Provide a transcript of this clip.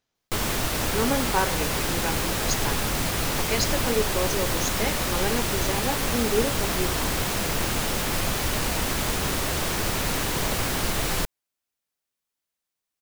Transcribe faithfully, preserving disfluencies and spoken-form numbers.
No me'n parli —li va contestar—, aquesta que li poso a vostè me l'han acusada un duro per lligar.